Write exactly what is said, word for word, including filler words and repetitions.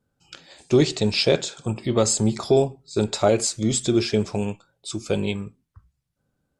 Durch den Chat und übers Mikro sind teils wüste Beschimpfungen zu vernehmen.